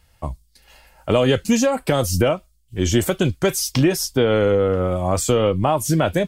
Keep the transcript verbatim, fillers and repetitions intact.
Bon. Alors, il y a plusieurs candidats et j'ai fait une petite liste euh, en ce mardi matin